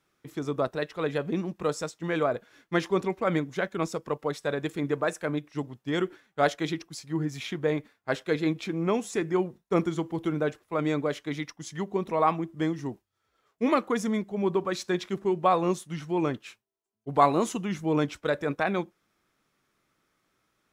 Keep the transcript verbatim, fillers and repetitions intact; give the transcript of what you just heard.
defesa do Atlético ela já vem num processo de melhora. Mas contra o Flamengo, já que nossa proposta era defender basicamente o jogo inteiro, eu acho que a gente conseguiu resistir bem. Acho que a gente não cedeu tantas oportunidades pro Flamengo. Acho que a gente conseguiu controlar muito bem o jogo. Uma coisa me incomodou bastante que foi o balanço dos volantes. O balanço dos volantes para tentar...